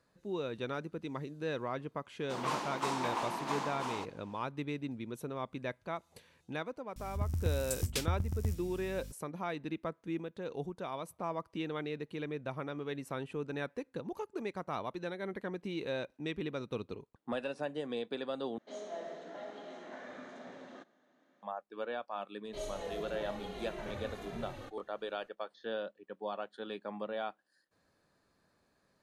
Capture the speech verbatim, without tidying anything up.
ජනාධිපති මහින්ද රාජපක්ෂ මහතාගෙන් පසුගියදා මේ මාධ්‍යවේදීන් විමසනවා අපි දැක්කා. නැවත වතාවක් ජනාධිපති ධූරය සඳහා ඉදිරිපත් වීමට ඔහුට අවස්ථාවක් තියෙනවා නේද කියලා මේ දහනවය වෙනි සංශෝධනයත් එක්ක මොකක්ද මේ කතාව? අපි දැනගන්නට කැමති මේ පිළිබඳ තොරතුරු. මම හිතන සංජය මේ පිළිබඳ මාධ්‍යවරයා පාර්ලිමේන්තු මන්ත්‍රීවරයා යම් ඉඟියක් මේ ගැන දුන්නා. ගෝඨාභය රාජපක්ෂ හිටපු ආරක්ෂක ලේකම්වරයා